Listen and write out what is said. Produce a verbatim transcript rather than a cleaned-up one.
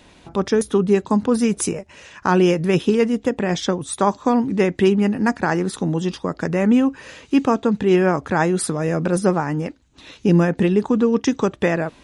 Počeo studije kompozicije, ali je dve hiljadite prešao u Stockholm gde je primljen na Kraljevsku muzičku akademiju i potom priveo kraju svoje obrazovanje. Imao je priliku da uči kod Pera